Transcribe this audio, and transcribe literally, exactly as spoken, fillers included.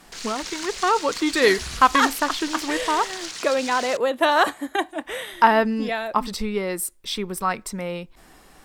Working with her? What do you do? Having sessions with her? Going at it with her. um, yeah. After two years, she was like to me,